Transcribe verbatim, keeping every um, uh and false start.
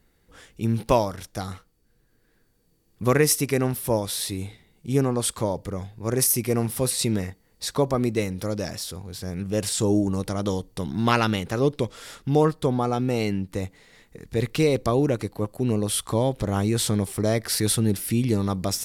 importa. Vorresti che non fossi, io non lo scopro, vorresti che non fossi me, scopami dentro adesso. Questo è il verso uno tradotto malamente, tradotto molto malamente, perché hai paura che qualcuno lo scopra, io sono Flex, io sono il figlio non abbastanza